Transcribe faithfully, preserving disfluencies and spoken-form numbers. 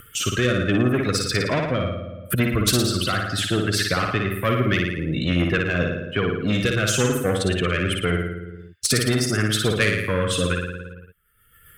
studerende, det udvikler sig til et oprør, fordi politiet som sagt, de skød det skarpt i folkemængden i den her, jo, i den her sorte forstad i Johannesburg. Steffen Nielsen, han beskriver dagen for os, og det